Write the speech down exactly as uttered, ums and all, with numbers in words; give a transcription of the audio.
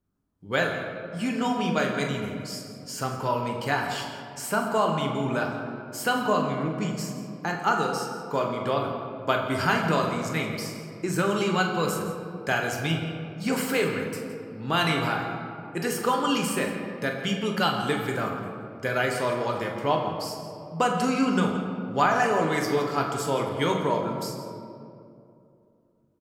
Well, you know me by many names. Some call me Cash, some call me Moolah, some call me Rupees, and others call me Dollar. But behind all these names is only one person. That is me, your favorite, Money Bhai. It is commonly said that people can't live without me, that I solve all their problems. But do you know, while I always work hard to solve your problems,